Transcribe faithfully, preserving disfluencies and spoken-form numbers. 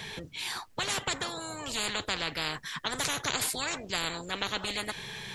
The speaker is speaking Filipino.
Wala pa daw yelo talaga. Ang nakaka-afford lang na makabili ng